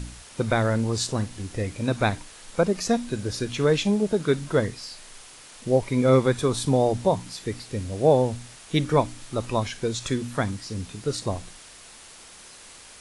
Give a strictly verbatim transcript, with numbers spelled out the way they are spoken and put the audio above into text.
The Baron was slightly taken aback, but accepted the situation with a good grace. Walking over to a small box fixed in the wall, he dropped Laploshka's two francs into the slot.